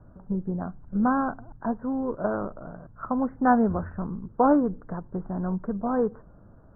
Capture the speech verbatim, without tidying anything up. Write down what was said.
میبینم. من از او خاموش نمی باشم، باید گپ بزنم که باید